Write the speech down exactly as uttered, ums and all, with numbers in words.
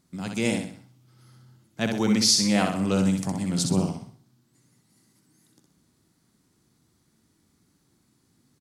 again, maybe we're missing out on learning from him as well.